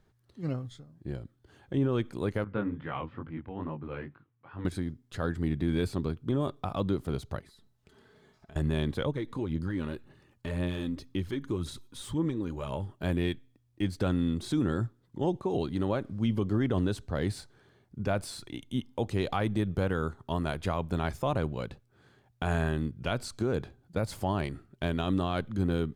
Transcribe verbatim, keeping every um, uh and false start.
You know, so. Yeah. And, you know, like, like I've done jobs for people and they'll be like, how much do you charge me to do this? And I'll be like, you know what? I'll do it for this price. And then say, okay, cool. You agree on it. And if it goes swimmingly well and it it's done sooner, well, cool. You know what? We've agreed on this price. That's okay. I did better on that job than I thought I would. And that's good. That's fine. And I'm not going to